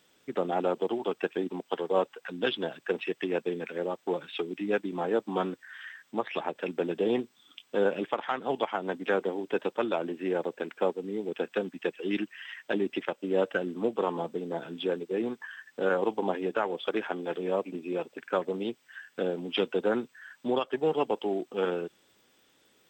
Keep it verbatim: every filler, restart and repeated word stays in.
أيضا على ضرورة تفعيل مقررات اللجنة التنسيقية بين العراق والسعودية بما يضمن مصلحة البلدين. الفرحان أوضح أن بلاده تتطلع لزيارة الكاظمي وتهتم بتفعيل الاتفاقيات المبرمة بين الجانبين. ربما هي دعوة صريحة من الرياض لزيارة الكاظمي مجددا. مراقبون ربطوا